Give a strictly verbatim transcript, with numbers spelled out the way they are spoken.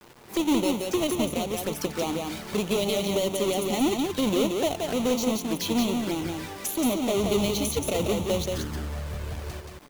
Цветный градусов тепла. В регионе ожидается ясное и легкое облачное в течение дня. В суммах полуденной части пройдут дождь.